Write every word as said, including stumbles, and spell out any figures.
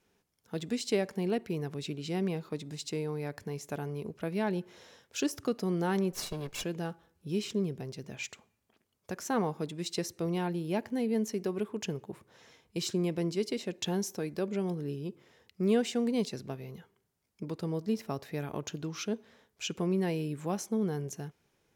Choćbyście jak najlepiej nawozili ziemię, choćbyście ją jak najstaranniej uprawiali, wszystko to na nic się nie przyda, jeśli nie będzie deszczu. Tak samo, choćbyście spełniali jak najwięcej dobrych uczynków, jeśli nie będziecie się często i dobrze modlili, nie osiągniecie zbawienia, bo to modlitwa otwiera oczy duszy, przypomina jej własną nędzę